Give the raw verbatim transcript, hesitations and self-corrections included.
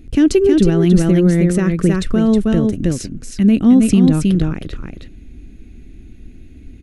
Counting the dwellings, there were exactly twelve buildings, and they all seemed occupied.